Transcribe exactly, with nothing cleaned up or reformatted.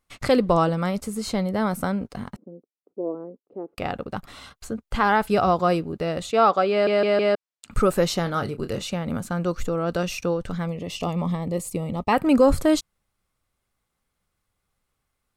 خیلی باحاله. من یه چیزی شنیدم مثلا واقعا کف کرده بودم، مثلا طرف یه آقایی بودش، یه آقای پروفشنالی بودش، یعنی مثلا دکترا داشت و تو همین رشته‌های مهندسی و اینا. بعد میگفتش